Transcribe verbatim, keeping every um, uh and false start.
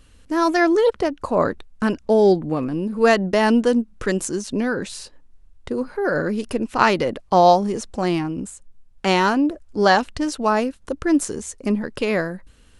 Now there lived at court an old woman who had been the prince's nurse. To her he confided all his plans, and left his wife the princess in her care.